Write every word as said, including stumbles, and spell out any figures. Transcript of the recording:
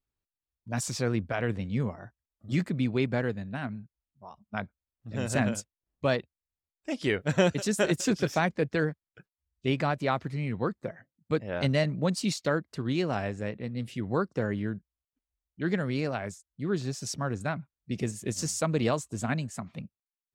necessarily better than you are. You could be way better than them. Well, not in a sense, but thank you. it's just, it's just the fact that they're, they got the opportunity to work there. But, yeah. and then once you start to realize that, and if you work there, you're, you're going to realize you were just as smart as them because it's just somebody else designing something.